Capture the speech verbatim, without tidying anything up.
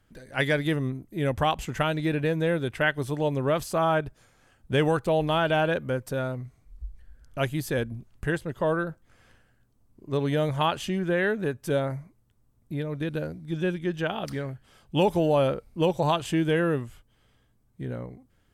I got to give him, you know, props for trying to get it in there. The track was a little on the rough side. They worked all night at it, but um, like you said, Pierce McCarter, little young hot shoe there that uh, you know did a did a good job. You know, local uh, local hot shoe there of, you know,